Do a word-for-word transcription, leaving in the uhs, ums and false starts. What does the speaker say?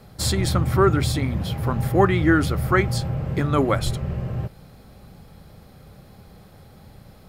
See some further scenes from forty years of freights in the West.